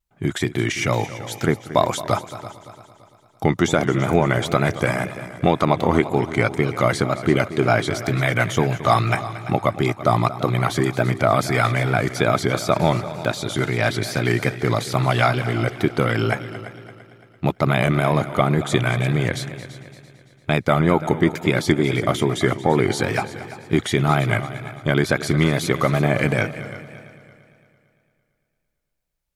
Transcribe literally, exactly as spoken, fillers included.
Yksityisshow, strippausta. Kun pysähdymme huoneiston eteen, muutamat ohikulkijat vilkaisevat pidättyväisesti meidän suuntaamme, muka piittaamattomina siitä, mitä asiaa meillä itse asiassa on tässä syrjäisessä liiketilassa majaileville tytöille. Mutta me emme olekaan yksinäinen mies. Meitä on joukko pitkiä siviiliasuisia poliiseja, yksi nainen ja lisäksi mies, joka menee edellä.